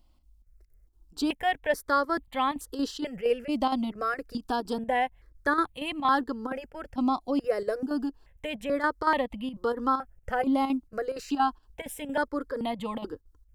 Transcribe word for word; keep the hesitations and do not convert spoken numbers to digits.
जेकर प्रस्तावत trans Asian railway दा निर्माण कीता जंदा ऐ, तां एह् मार्ग मणिपुर थमां होइयै लंघग ते जेह्‌ड़ा भारत गी बर्मा, थाईलैंड, मलेशिया ते सिंगापुर कन्नै जोड़ग।